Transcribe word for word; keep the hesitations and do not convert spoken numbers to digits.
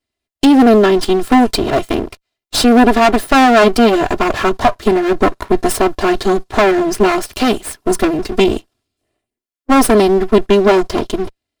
Even in nineteen forty, I think, she would have had a fair idea about how popular a book with the subtitle Poirot's Last Case was going to be. Rosalind would be well taken,